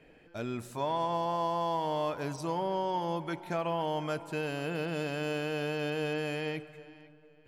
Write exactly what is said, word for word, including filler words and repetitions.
الفائز بكرامتك